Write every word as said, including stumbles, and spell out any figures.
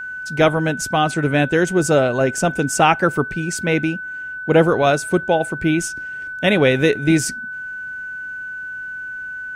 government-sponsored event. Theirs was a, like something soccer for peace, maybe, whatever it was, football for peace. Anyway, the, these